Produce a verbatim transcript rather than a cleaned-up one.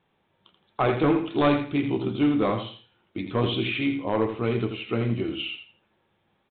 I don't like people to do that because the sheep are afraid of strangers.